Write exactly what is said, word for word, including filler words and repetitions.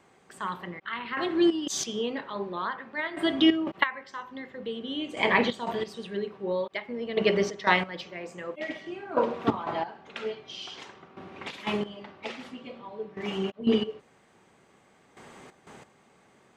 softener. I haven't really seen a lot of brands that do fabric softener for babies, and I just thought that this was really cool. Definitely gonna give this a try and let you guys know. Their hero product, which, I mean, I think we can all agree, we